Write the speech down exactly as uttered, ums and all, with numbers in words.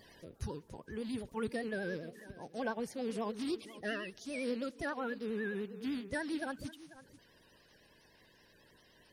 pour, pour le livre pour lequel euh, on la reçoit aujourd'hui, euh, qui est l'auteur de, du, d'un livre intitulé